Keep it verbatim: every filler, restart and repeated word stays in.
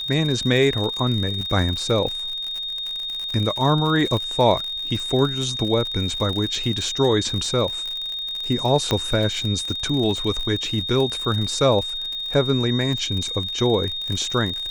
Man is made or unmade by himself. In the armory of thought, he forges the weapons by which he destroys himself. He also fashions the tools with which he builds for himself heavenly mansions of joy and strength.